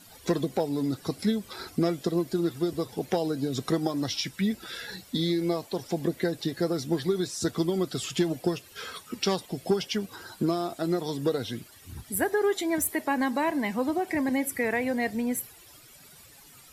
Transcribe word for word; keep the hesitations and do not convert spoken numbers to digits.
твердопаливних котлів на альтернативних видах опалення, зокрема на щепі і на торфобрикеті, яка дасть можливість зекономити суттєву кошт... частку коштів на енергозбереження. За дорученням Степана Барни, голова Кременецької районної адміністрації